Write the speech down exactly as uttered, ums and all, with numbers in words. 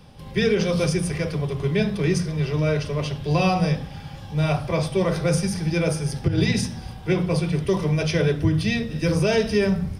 Бережно относиться к этому документу. Искренне желаю, что ваши планы на просторах Российской Федерации сбылись. Вы, по сути, в только в начале пути. Дерзайте,